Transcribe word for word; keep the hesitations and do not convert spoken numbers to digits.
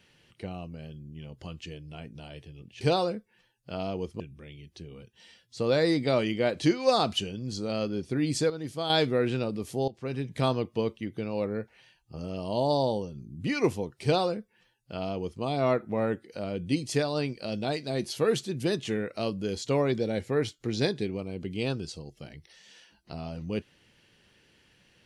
come and, you know, punch in night night and color uh, with and bring you to it. So there you go. You got two options. Uh, the three seventy-five version of the full printed comic book you can order, uh, all in beautiful color uh, with my artwork uh, detailing uh, Night Knight's first adventure of the story that I first presented when I began this whole thing, uh, in which